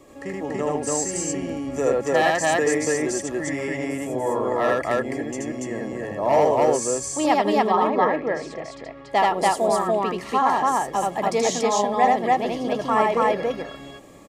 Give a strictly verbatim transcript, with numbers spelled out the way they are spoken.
People don't see the tax base that it's creating for our, our community and, and all, all of us. We have, yeah, we have a library, library district that was, that was formed because of additional revenue, making the pie bigger.